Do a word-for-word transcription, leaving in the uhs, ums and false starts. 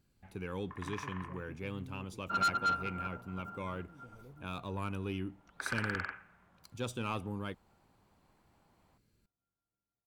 to their old positions where Jalen Thomas left tackle, Hayden Howerton left guard, uh, Alana Lee center, Justin Osborne right